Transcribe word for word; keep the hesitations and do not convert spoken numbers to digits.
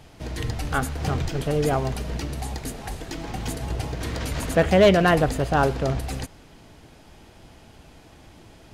Ah, no, non ci arriviamo. Perché lei non ha il doppio salto.